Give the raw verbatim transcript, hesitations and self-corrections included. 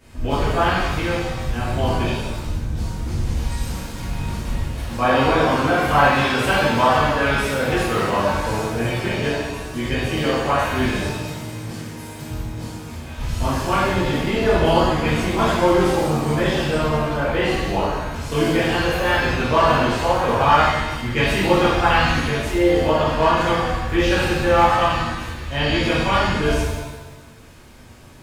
More to flash here, now more efficient. By the way, on the left side near the second bottom, there is a history bar. So when you click it, you can see your past readings. On Smart Imaging Video mode, you can see much more useful information than on the basic one. So you can understand if the bottom is short or high. You can see water plants, you can see bottom contour, fishes if there are some, and you can find this